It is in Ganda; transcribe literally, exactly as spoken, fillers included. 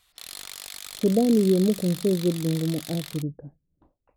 Sudan y'emu ku nsi ez'eddungu mu Africa.